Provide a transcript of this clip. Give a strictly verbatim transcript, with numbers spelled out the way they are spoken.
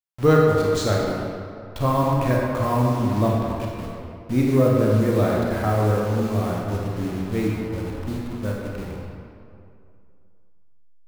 Bert was excited. Tom kept calm and lumpy. Neither of them realized how their own lives were to be invaded by the proof of that beginning.